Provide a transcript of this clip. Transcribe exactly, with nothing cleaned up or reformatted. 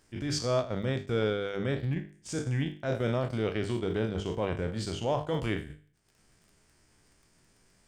E T sera maintenu cette nuit, advenant que le réseau de Bell ne soit pas rétabli ce soir comme prévu.